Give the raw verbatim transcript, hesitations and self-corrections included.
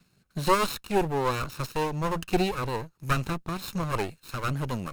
George क्यूर्भ'आ सासे मददगिरि आरो बान्था पार्स महरै सागान होदोंमोन।